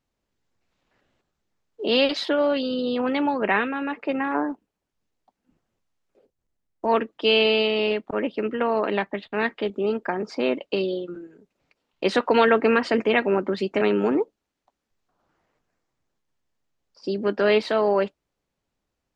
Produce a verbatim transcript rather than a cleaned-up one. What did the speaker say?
Eso y un hemograma más que nada, porque, por ejemplo, las personas que tienen cáncer, eh, eso es como lo que más altera como tu sistema inmune. Sí, pues todo eso